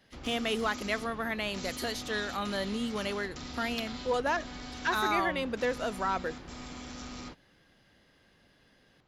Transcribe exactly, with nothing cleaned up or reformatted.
handmaid who I can never remember her name that touched her on the knee when they were praying. Well, that I forget um, her name, but there's of Robert.